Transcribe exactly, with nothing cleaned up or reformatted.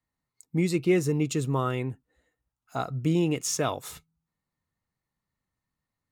Music is, in Nietzsche's mind, uh, being itself.